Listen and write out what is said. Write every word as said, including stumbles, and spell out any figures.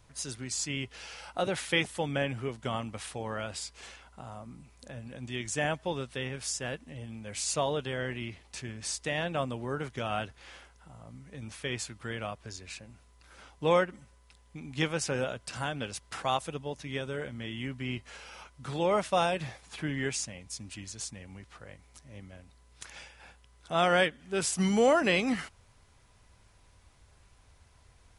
as we see other faithful men who have gone before us, um, and, and the example that they have set in their solidarity to stand on the Word of God um, in the face of great opposition. Lord, give us a, a time that is profitable together, and may you be glorified through your saints. In Jesus' name we pray. Amen. All right, this morning